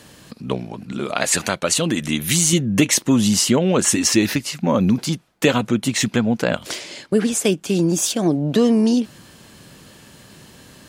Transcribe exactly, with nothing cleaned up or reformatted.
dont le, à certains patients des, des visites d'exposition, c'est, c'est effectivement un outil thérapeutique supplémentaire. Oui, oui, ça a été initié en deux mille.